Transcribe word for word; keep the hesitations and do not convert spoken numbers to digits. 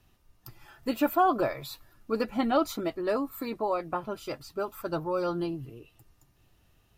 The "Trafalgars" were the penultimate low freeboard battleships built for the Royal Navy.